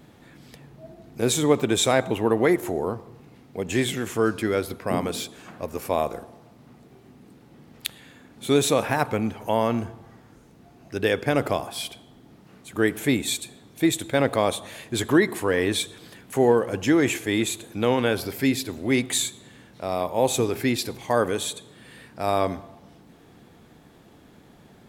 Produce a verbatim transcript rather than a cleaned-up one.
This is what the disciples were to wait for, what Jesus referred to as the promise of the Father. So this all happened on the day of Pentecost. It's a great feast. Feast of Pentecost is a Greek phrase for a Jewish feast known as the Feast of Weeks, uh, also the Feast of Harvest. Um,